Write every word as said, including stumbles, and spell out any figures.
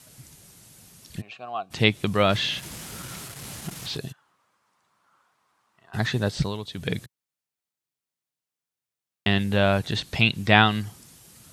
You're just gonna want to take the brush. Let's see. Actually, that's a little too big. And uh, just paint down